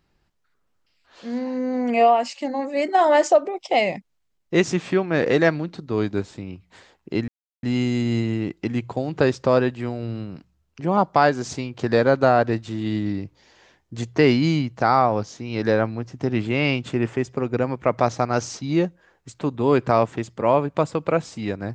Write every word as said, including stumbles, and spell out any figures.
Hum, eu acho que eu não vi, não. É sobre o quê? Esse filme, ele é muito doido, assim. Ele, ele, ele conta a história de um, de um rapaz, assim, que ele era da área de, de T I e tal, assim. Ele era muito inteligente, ele fez programa para passar na C I A, estudou e tal, fez prova e passou para a C I A, né?